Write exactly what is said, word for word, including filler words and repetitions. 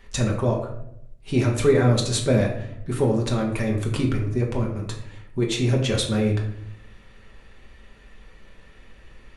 Ten o'clock. He had three hours to spare before the time came for keeping the appointment, which he had just made.